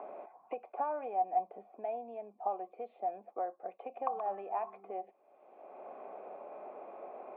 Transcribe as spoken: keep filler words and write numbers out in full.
Victorian and Tasmanian politicians were particularly active